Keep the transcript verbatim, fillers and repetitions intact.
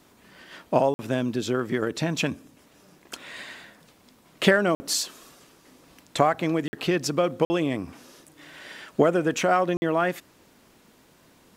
All of them deserve your attention. Care notes. Talking with your kids about bullying. Whether the child in your life